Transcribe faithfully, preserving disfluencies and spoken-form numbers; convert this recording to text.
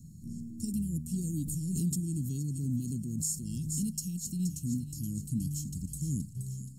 Plugging our P O E card into an available motherboard slot and attach the internal power connection to the card.